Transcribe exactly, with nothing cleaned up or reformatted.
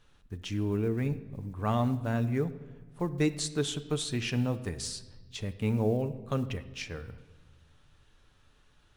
The jewelry of grand value forbids the supposition of this, checking all conjecture.